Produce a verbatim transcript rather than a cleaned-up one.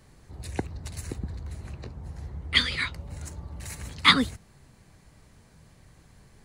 Ellie, girl. Ellie.